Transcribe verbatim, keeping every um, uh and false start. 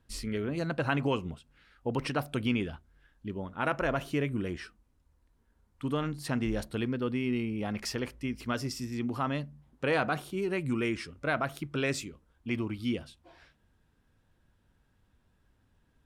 συγκεκριμένα για να πεθάνει κόσμος. Όπως και τα αυτοκίνητα. Λοιπόν, άρα πρέπει να υπάρχει regulation. Τούτον σε αντιδιαστολή με το ότι η ανεξέλεκτη, θυμάσαι στη συζήτηση που είχαμε, πρέπει να υπάρχει regulation, πρέπει να υπάρχει πλαίσιο λειτουργίας.